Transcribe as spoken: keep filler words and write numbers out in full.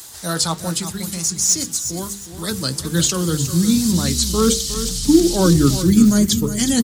At our top one, two, three fancy sits or red lights. We're going to start with our green lights first. Who are your green lights for N F L?